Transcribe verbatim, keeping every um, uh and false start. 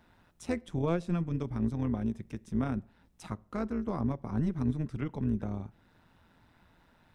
책 좋아하시는 분도 방송을 많이 듣겠지만 작가들도 아마 많이 방송 들을 겁니다.